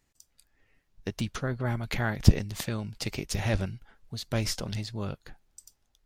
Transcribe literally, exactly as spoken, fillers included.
The deprogrammer character in the film "Ticket to Heaven" was based on his work.